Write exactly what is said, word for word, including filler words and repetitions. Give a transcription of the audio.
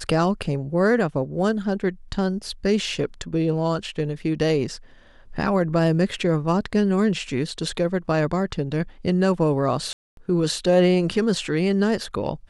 Scal came word of a one hundred ton spaceship to be launched in a few days, powered by a mixture of vodka and orange juice discovered by a bartender in Novorossiysk, who was studying chemistry in night school.